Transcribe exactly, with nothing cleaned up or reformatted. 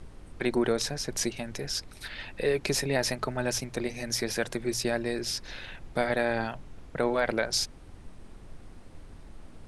rigurosas, exigentes, eh, que se le hacen como a las inteligencias artificiales para probarlas.